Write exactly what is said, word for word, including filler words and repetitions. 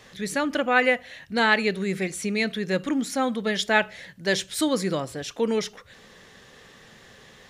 A instituição trabalha na área do envelhecimento e da promoção do bem-estar das pessoas idosas. Connosco